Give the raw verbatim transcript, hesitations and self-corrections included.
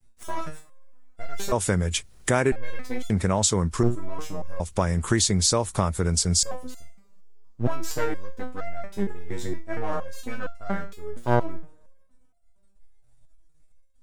five. Better self-image. Guided meditation can also improve emotional health by increasing self-confidence and self-esteem. One study looked at brain activity using an M R I scanner prior to it following